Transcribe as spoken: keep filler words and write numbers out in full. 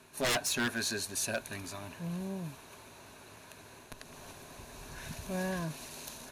flat surfaces to set things on. Mm. Wow.